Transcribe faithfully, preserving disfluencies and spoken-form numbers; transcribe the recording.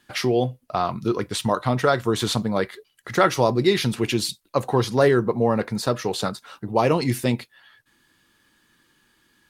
actual, um, the, like the smart contract versus something like contractual obligations, which is of course layered, but more in a conceptual sense. Like, why don't you think